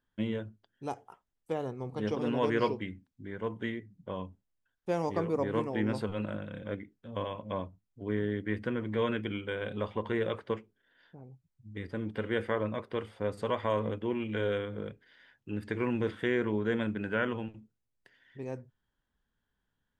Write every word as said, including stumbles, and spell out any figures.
مية. لا فعلا ما كانش المفروض واخد ان هو الموضوع بشغل. بيربي بيربي اه فعلا هو كان بير- بيربينا بيربي والله. مثلا اه أج- اه, آه. وبيهتم بالجوانب ال- الأخلاقية أكتر. فعلا. بيهتم بالتربية فعلا أكتر. فالصراحة دول آه نفتكر لهم بالخير ودايما بندعي لهم. بجد.